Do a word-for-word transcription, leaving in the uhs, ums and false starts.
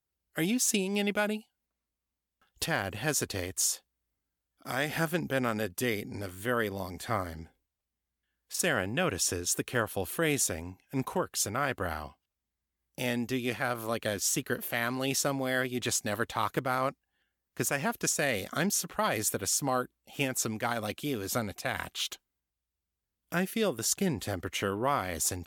Are you seeing anybody? Tad hesitates. I haven't been on a date in a very long time. Sarah notices the careful phrasing and quirks an eyebrow. And do you have like a secret family somewhere you just never talk about? Because I have to say, I'm surprised that a smart, handsome guy like you is unattached. I feel the skin temperature rise in